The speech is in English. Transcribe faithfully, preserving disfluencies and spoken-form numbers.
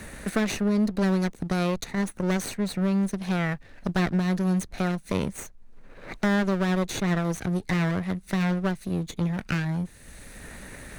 The fresh wind blowing up the bay tossed the lustrous rings of hair about Magdalen's pale face. All the routed shadows of the hour had found refuge in her eyes.